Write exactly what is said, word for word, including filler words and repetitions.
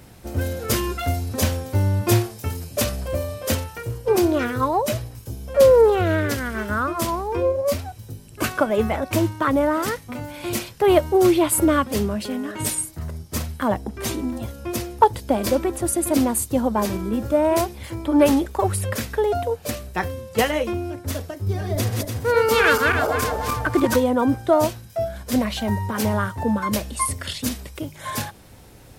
Takovej velký panelák, to je úžasná vymoženost. Ale upřímně, od té doby, co se sem nastěhovali lidé, tu není kousk v klidu. Tak dělej. Tak to tak dělej. A kdyby jenom to, v našem paneláku máme i skřítky